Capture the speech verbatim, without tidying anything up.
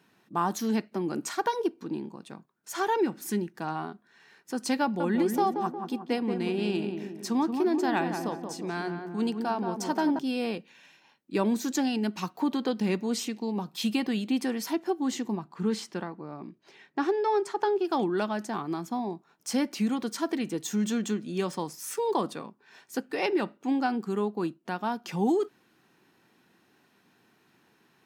마주했던 건 차단기뿐인 거죠. 사람이 없으니까. 그래서 제가 멀리서 봤기 때문에 정확히는 잘 알 수 없지만 보니까 뭐 차단기에 영수증에 있는 바코드도 대보시고 막 기계도 이리저리 살펴보시고 막 그러시더라고요. 한동안 차단기가 올라가지 않아서 제 뒤로도 차들이 이제 줄줄줄 이어서 쓴 거죠. 그래서 꽤 몇 분간 그러고 있다가 겨우